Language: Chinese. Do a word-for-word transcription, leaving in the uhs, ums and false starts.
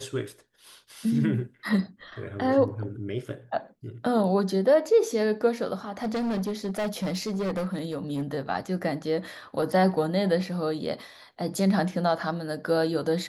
Swift， 嗯，对，他们是他们的美粉。嗯嗯，我觉得这些歌手的话，他真的就是在全世界都很有名，对吧？就感觉我在国内的时候也，呃，经常听到他们的歌，有的时